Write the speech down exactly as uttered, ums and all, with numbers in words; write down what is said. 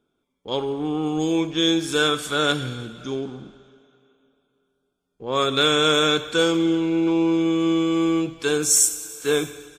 والرجز فاهجر ولا تمنن تستكبر